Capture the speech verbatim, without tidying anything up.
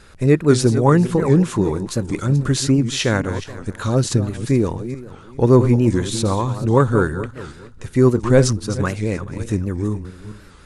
and it was the mournful influence of the unperceived shadow that caused him to feel, although he neither saw nor heard, to feel the presence of my head within the room.